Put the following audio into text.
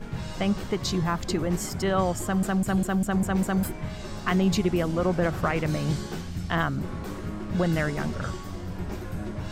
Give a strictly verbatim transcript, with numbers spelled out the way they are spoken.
think that you have to instill some, some, some, some, some, some, some. I need you to be a little bit afraid of me um, when they're younger.